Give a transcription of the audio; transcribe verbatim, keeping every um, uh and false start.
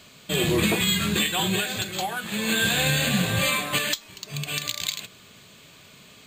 They don't listen for it.